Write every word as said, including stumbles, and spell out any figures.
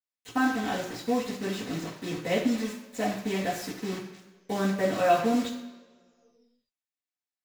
entspannt, wenn alles ist ruhig, das würde ich uns auch jedem Welpenbesitzer empfehlen, das zu tun. Und wenn euer Hund